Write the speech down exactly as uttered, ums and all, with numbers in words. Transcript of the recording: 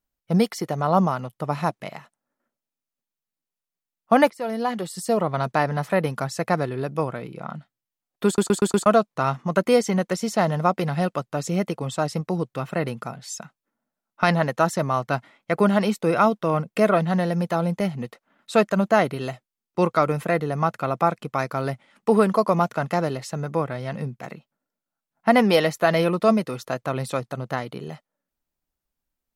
Ja miksi tämä lamaannuttava häpeä? Onneksi olin lähdössä seuraavana päivänä Fredin kanssa kävelylle Boröjaan. Tuskus odottaa, mutta tiesin, että sisäinen vapina helpottaisi heti, kun saisin puhuttua Fredin kanssa. Hain hänet asemalta, ja kun hän istui autoon, kerroin hänelle, mitä olin tehnyt. Soittanut äidille. Purkauduin Fredille matkalla parkkipaikalle, puhuin koko matkan kävellessämme Boröjan ympäri. Hänen mielestään ei ollut omituista, että olin soittanut äidille.